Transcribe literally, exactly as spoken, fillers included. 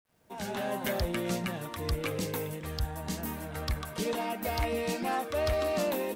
Kira daye na pena. Kira daye na pena.